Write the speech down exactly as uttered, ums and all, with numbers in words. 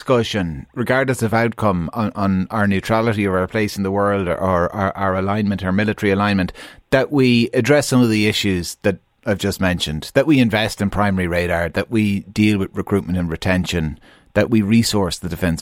discussion, regardless of outcome, on, on our neutrality or our place in the world or, or our, our alignment, our military alignment, that we address some of the issues that I've just mentioned, that we invest in primary radar, that we deal with recruitment and retention, that we resource the defence